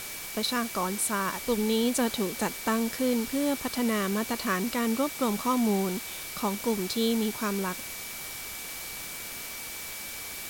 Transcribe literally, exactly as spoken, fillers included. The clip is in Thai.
ประชากรศาสตร์กลุ่มนี้จะถูกจัดตั้งขึ้นเพื่อพัฒนามาตรฐานการรวบรวมข้อมูลของกลุ่มที่มีความหลาก